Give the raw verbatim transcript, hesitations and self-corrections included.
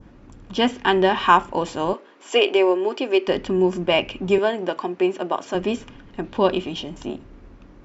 Just under half also said they were motivated to move back given the complaints about service and poor efficiency.